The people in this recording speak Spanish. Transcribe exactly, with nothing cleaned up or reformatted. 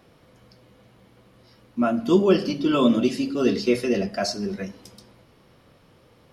Mantuvo el título honorífico de jefe de la casa del rey.